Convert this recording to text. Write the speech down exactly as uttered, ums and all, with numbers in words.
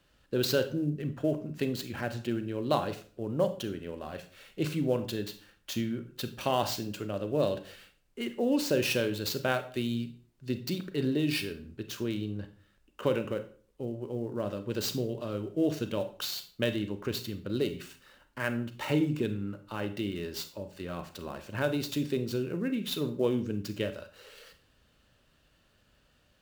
There were certain important things that you had to do in your life or not do in your life if you wanted to, to pass into another world. It also shows us about the, the deep elision between, quote unquote, or, or rather with a small o, orthodox medieval Christian belief and pagan ideas of the afterlife, and how these two things are really sort of woven together.